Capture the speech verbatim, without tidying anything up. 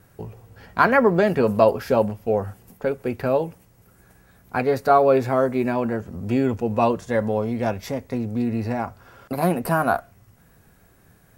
I've never been to a boat show before, truth be told. I just always heard, you know, there's beautiful boats there, boy. You got to check these beauties out. It ain't the kind of